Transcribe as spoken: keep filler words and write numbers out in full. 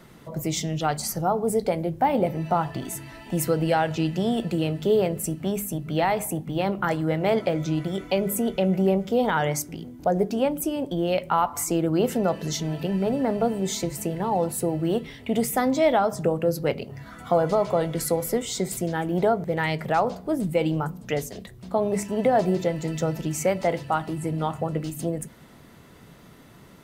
Opposition in Rajya Sabha was attended by eleven parties. These were the R J D, D M K, N C P, C P I, C P M, I U M L, L G D, N C, M D M K and R S P. While the T M C and E A A A P stayed away from the opposition meeting, many members of the Shiv Sena also away due to Sanjay Raut's daughter's wedding. However, according to sources, Shiv Sena leader Vinayak Raut was very much present. Congress leader Adhir Ranjan Chaudhary said that if parties did not want to be seen as